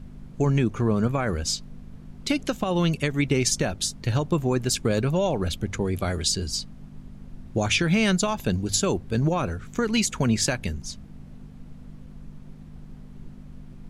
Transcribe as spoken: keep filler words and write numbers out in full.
or new coronavirus. Take the following everyday steps to help avoid the spread of all respiratory viruses. Wash your hands often with soap and water for at least twenty seconds.